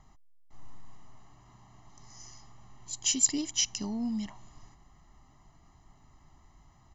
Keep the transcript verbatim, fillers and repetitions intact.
счастливчики умер